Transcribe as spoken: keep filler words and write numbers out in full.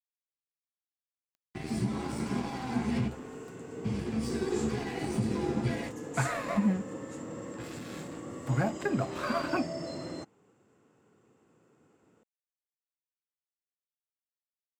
どうやってんだ